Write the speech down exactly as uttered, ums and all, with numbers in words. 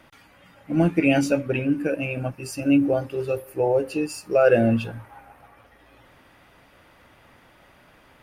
Uma criança brinca em uma piscina enquanto usa floaties laranja.